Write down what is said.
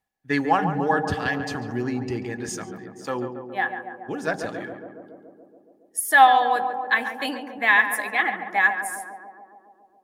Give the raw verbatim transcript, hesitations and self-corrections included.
they wanted more time to really dig into something. So yeah. What does that tell you? So I think that's, again, that's